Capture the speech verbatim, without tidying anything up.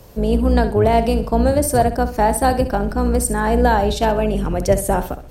މީހުންނަށް ގުޅައިގެން ކޮންމެވެސް ވަރަކަށް ފައިސާގެ ކަންކަންވެސް ނާއިލާ އައިޝާ ވަނީ ހަމަޖައްސާފަ